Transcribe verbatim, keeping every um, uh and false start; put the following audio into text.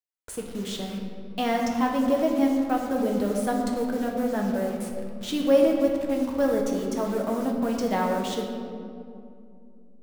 execution, and, having given him from the window some token of remembrance, she waited with tranquillity till her own appointed hour should